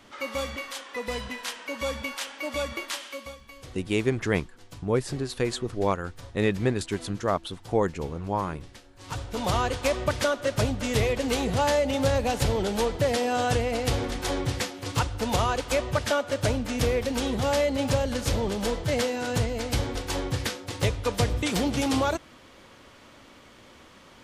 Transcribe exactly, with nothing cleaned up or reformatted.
They gave him drink, moistened his face with water, and administered some drops of cordial and wine.